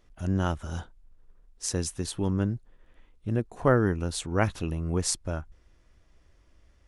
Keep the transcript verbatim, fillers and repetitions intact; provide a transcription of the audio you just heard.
"Another," says this woman, in a querulous, rattling whisper.